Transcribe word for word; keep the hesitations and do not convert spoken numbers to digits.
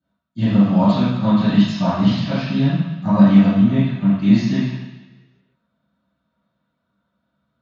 Ihre Worte konnte ich zwar nicht verstehen, aber ihre Mimik und Gestik